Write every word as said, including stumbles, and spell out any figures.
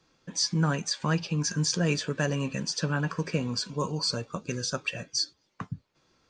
Knights, Vikings, and slaves rebelling against tyrannical kings were also popular subjects.